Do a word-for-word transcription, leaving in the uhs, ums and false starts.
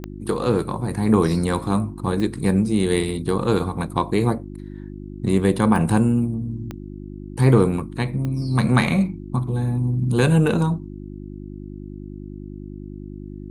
Chỗ ở có phải thay đổi được nhiều không? Có dự kiến gì về chỗ ở hoặc là có kế hoạch gì về cho bản thân thay đổi một cách mạnh mẽ hoặc là lớn hơn nữa không?